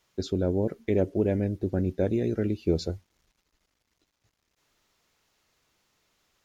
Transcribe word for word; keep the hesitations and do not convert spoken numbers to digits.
que su labor era puramente humanitaria y religiosa.